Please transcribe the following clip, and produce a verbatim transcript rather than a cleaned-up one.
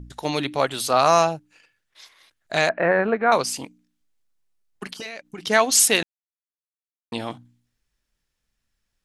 como ele pode usar. É, é legal, assim. Porque, porque é o sênior.